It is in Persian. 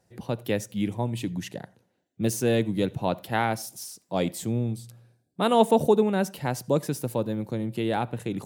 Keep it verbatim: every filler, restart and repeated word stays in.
پادکست گیرها میشه گوش کرد، مثل گوگل پادکست، آیتونز. من و آفا خودمون از کست باکس استفاده میکنیم که یه اپ خیلی